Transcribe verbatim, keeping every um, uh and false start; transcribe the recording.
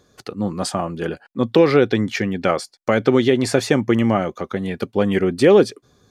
ну, на самом деле. Но тоже это ничего не даст. Поэтому я не совсем понимаю, как они это планируют делать.